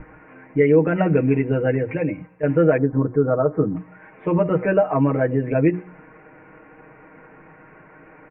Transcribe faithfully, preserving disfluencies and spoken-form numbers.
या युवकांना गंभीर इजा झाली असल्याने त्यांचा जागीच मृत्यू झाला असून सोबत असलेला अमर राजेश गावित